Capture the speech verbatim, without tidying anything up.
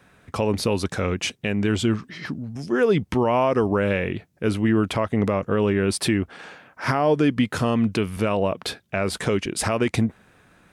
call themselves a coach. And there's a really broad array, as we were talking about earlier, as to how they become developed as coaches, how they can